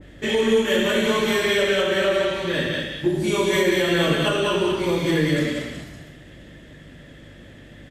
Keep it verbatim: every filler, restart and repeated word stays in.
बोलूं ने मरियों के एरिया में और मेरा वक्त में भूखियों के एरिया में और कल भूखियों के एरिया में